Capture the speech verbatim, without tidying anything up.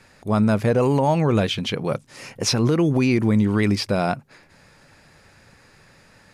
one they've had a long relationship with. It's a little weird when you really start